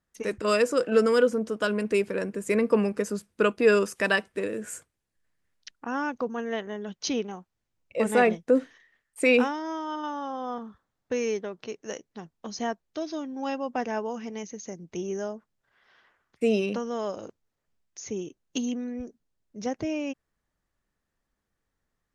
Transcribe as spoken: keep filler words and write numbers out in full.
de Sí. todo eso, los números son totalmente diferentes, tienen como que sus propios caracteres. Ah, como en, en- en los chinos, ponele. Exacto, sí, Ah, pero que, de- no, o sea, todo nuevo para vos en ese sentido, sí. todo, sí. Y mm, ya te